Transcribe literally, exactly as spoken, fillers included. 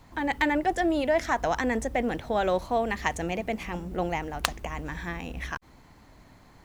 อันนั้นอันนั้นก็จะมีด้วยค่ะแต่ว่าอันนั้นจะเป็นเหมือนทัวร์โลคอลนะคะจะไม่ได้เป็นทางโรงแรมเราจัดการมาให้ค่ะ